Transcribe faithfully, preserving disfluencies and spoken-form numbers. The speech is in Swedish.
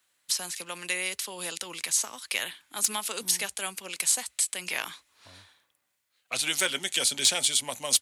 svenska blommor, det är två helt olika saker. Alltså man får uppskatta mm. dem på olika sätt, tänker jag. Ja. Alltså det är väldigt mycket, alltså det känns ju som att man